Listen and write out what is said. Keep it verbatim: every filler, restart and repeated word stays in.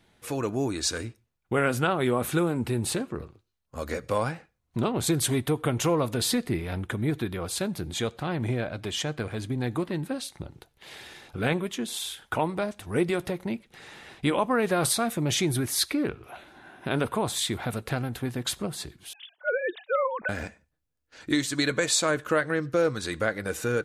Before the war, you see. Whereas now you are fluent in several. I'll get by? No, since we took control of the city and commuted your sentence, your time here at the chateau has been a good investment. Languages, combat, radio technique. You operate our cipher machines with skill. And, of course, you have a talent with explosives. Uh, used to be the best safe cracker in Bermondsey back in the thirties.